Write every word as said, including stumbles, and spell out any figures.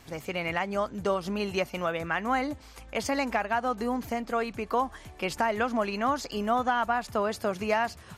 es decir, en el año dos mil diecinueve. Manuel es el encargado de un centro hípico que está en Los Molinos y no da abasto estos días